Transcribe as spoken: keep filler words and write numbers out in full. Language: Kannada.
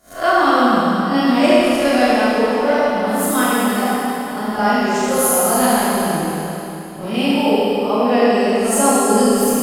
ತಮ್ಮ ನನ್ನ ಹಳೆ ಪುಸ್ತಕಗಳನ್ನ ಓದ್ಕೊಳಕ್ ಮನ್ಸ್ ಮಾಡಿದ್ನಲ್ಲ ಅಂತ ಎಷ್ಟೋ ಸಮಾಧಾನ ಆಯ್ತು ನಂಗೆ. ಕೊನೆಗೂ ಅವ್ಗಳಲ್ಲಿ ಹೊಸ ಒಲವು ಸಿಕ್ತು.